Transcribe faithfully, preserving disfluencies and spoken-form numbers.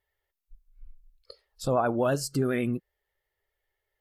So I was doing